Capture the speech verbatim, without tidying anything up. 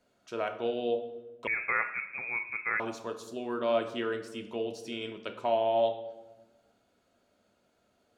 To that goal. Valley Sports Florida, hearing Steve Goldstein with the call.